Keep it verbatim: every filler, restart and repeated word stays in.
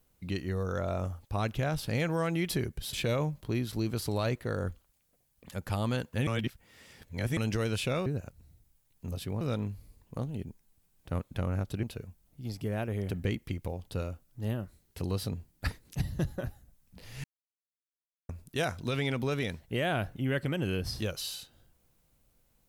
get your uh, podcasts, and we're on YouTube. Show, please leave us a like or a comment. Anyway, I think you'll enjoy the show. Do that. Unless you want to, then, well, you don't don't have to do to. You just get out of here. To bait people to yeah to listen. Yeah, Living in Oblivion. Yeah, you recommended this. Yes.